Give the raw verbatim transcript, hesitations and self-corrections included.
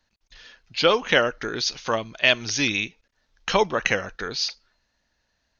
Joe characters from M Z, Cobra characters